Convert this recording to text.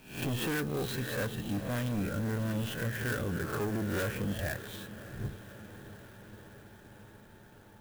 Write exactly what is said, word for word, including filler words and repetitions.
considerable success at defining the underlying structure of the coded Russian text.